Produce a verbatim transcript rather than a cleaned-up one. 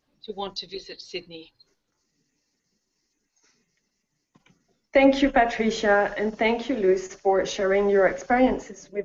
to want to visit Sydney. Thank you, Patricia, and thank you, Luz, for sharing your experiences with